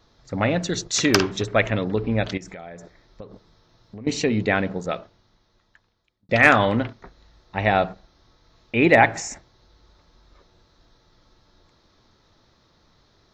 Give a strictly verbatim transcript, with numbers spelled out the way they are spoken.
So my answer is two, just by kind of looking at these guys. But let me show you down equals up. Down, I have eight x